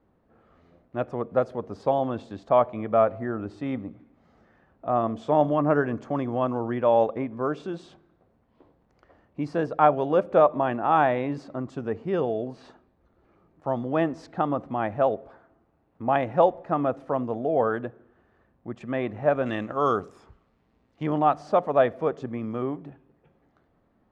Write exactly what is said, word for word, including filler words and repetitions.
That's what, that's what the psalmist is talking about here this evening. Um, Psalm one twenty-one, we'll read all eight verses. He says, I will lift up mine eyes unto the hills, from whence cometh my help. My help cometh from the Lord, which made heaven and earth. He will not suffer thy foot to be moved.